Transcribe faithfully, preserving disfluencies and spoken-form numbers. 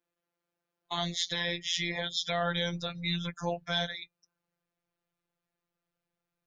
On stage she has starred in the musical "Betty".